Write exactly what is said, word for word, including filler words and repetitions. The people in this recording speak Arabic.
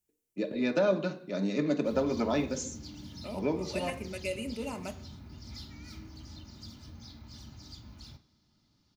يا يا ده أو ده، يعني يا إما تبقى دولة زراعية بس أو اه، دولة بقول لك صناعية. المجالين دول عامة.